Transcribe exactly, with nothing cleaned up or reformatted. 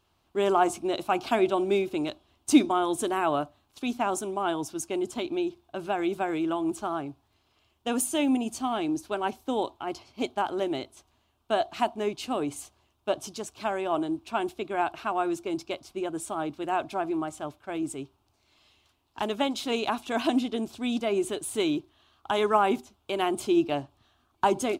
realising that if I carried on moving at two miles an hour, three thousand miles was going to take me a very, very long time. There were so many times when I thought I'd hit that limit, but had no choice but to just carry on and try and figure out how I was going to get to the other side without driving myself crazy. And eventually, after one hundred and three days at sea, I arrived in Antigua. I don't